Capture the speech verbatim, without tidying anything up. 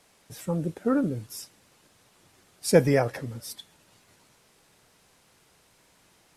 "From the Pyramids," said the alchemist.